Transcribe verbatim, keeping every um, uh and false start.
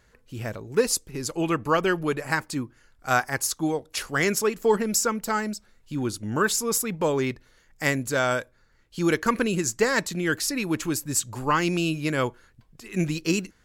He had a lisp. His older brother would have to, uh, at school, translate for him sometimes. He was mercilessly bullied, and uh, he would accompany his dad to New York City, which was this grimy, you know, in the eight,